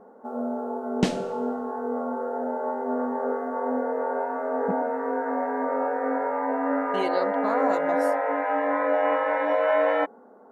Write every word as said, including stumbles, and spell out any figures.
In realtà basta.